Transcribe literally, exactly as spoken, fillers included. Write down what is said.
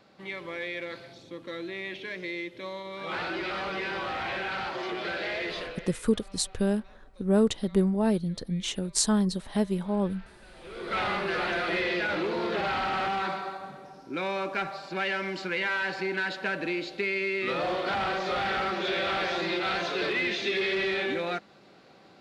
At the foot of the spur, the road had been widened and showed signs of heavy hauling.